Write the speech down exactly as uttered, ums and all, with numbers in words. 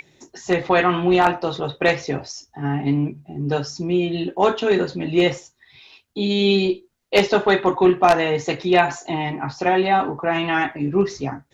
se fueron muy altos los precios uh, en, en dos mil ocho y dos mil diez. Y esto fue por culpa de sequías en Australia, Ucrania y Rusia.